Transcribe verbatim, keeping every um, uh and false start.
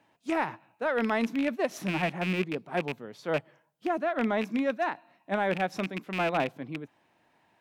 yeah, that reminds me of this. And I'd have maybe a Bible verse. Or, yeah, that reminds me of that. And I would have something from my life. And he would,